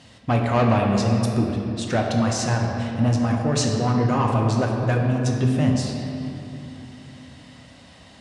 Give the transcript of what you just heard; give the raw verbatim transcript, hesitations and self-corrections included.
My carbine was in its boot, strapped to my saddle, and as my horse had wandered off, I was left without means of defense.